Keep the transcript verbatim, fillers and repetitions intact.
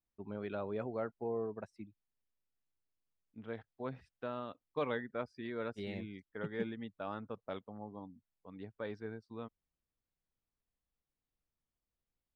Yo me voy, la voy a jugar por Brasil. Respuesta correcta, sí, Bien. Brasil. Creo que limitaba en total como con, con diez países de Sudamérica.